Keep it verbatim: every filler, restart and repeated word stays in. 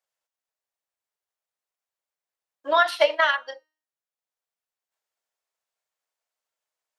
Não achei nada.